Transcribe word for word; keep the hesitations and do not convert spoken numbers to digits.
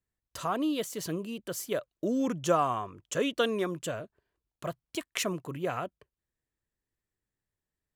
स्थानीयस्य सङ्गीतस्य ऊर्जां, चैतन्यं च प्रत्यक्षं कुर्यात्।